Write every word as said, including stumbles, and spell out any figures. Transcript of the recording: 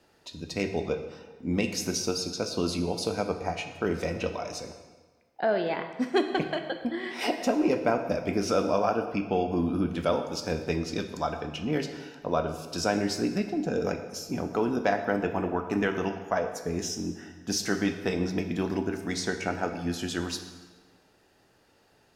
to the table that makes this so successful is you also have a passion for evangelizing. Oh, yeah. Tell me about that, because a, a lot of people who, who develop this kind of things, a lot of engineers, a lot of designers, they, they tend to like, you know, go into the background. They want to work in their little quiet space and distribute things, maybe do a little bit of research on how the users are responding.